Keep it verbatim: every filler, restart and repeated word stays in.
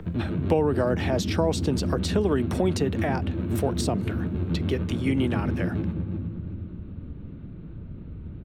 Beauregard has Charleston's artillery pointed at Fort Sumter to get the Union out of there.